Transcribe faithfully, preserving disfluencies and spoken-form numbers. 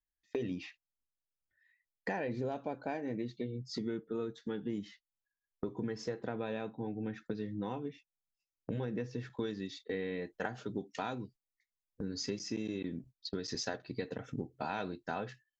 feliz. Cara, de lá pra cá, né, desde que a gente se viu pela última vez, eu comecei a trabalhar com algumas coisas novas. Uma dessas coisas é tráfego pago. Eu não sei se, se você sabe o que que é tráfego pago e tal,